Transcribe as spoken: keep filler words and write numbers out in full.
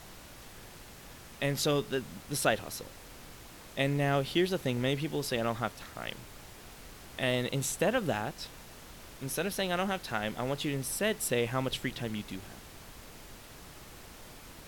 And so the the side hustle. And now here's the thing. Many people say I don't have time. And instead of that, instead of saying I don't have time, I want you to instead say how much free time you do have.